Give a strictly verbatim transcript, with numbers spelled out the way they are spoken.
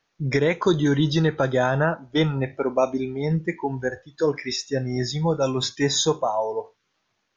Greco di origine pagana, venne probabilmente convertito al cristianesimo dallo stesso Paolo.